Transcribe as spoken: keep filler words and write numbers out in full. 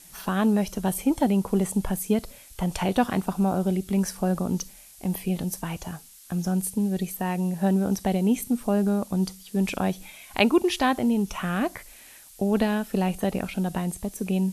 erfahren möchte, was hinter den Kulissen passiert, dann teilt doch einfach mal eure Lieblingsfolge und empfehlt uns weiter. Ansonsten würde ich sagen, hören wir uns bei der nächsten Folge und ich wünsche euch einen guten Start in den Tag oder vielleicht seid ihr auch schon dabei, ins Bett zu gehen.